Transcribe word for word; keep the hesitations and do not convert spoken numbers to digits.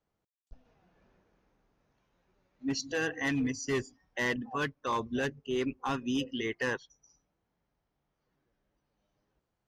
Mister and Missus Edward Tobler came a week later.